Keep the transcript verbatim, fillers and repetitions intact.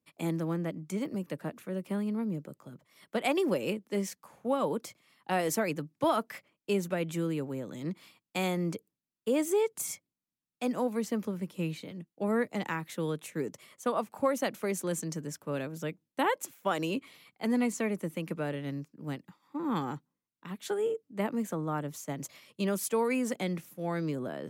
and the one that didn't make the cut for the Kelly and Ramya book club. But anyway, this quote, uh, sorry, the book is by Julia Whelan. And is it an oversimplification or an actual truth? So, of course, at first listen to this quote, I was like, that's funny. And then I started to think about it and went, huh, actually, that makes a lot of sense. You know, stories and formula